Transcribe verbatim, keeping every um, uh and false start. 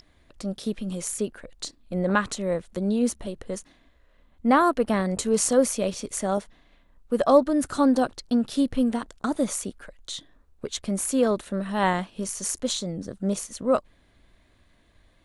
and keeping his secret in the matter of the newspapers, now began to associate itself with Alban's conduct in keeping that other secret, which concealed from her his suspicions of Missus Rooke.